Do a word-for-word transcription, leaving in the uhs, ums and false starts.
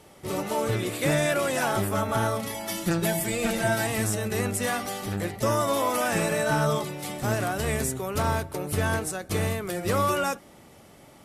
Como el ligero y afamado, de fina descendencia, el todo lo he heredado. Agradezco la confianza que me dio la